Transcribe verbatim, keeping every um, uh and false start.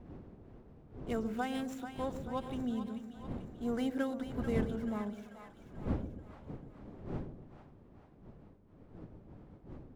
Ele vem em socorro do oprimido e livra-o do poder dos maus.